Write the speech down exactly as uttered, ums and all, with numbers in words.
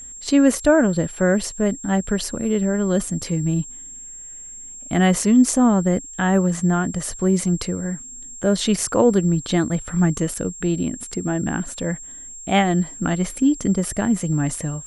She was startled at first, but I persuaded her to listen to me, and I soon saw that I was not displeasing to her, though she scolded me gently for my disobedience to my master, and my deceit in disguising myself.